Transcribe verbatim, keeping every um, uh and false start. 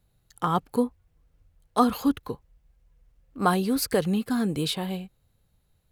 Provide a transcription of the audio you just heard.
آپ کو اور خود کو مایوس کرنے کا اندیشہ ہے۔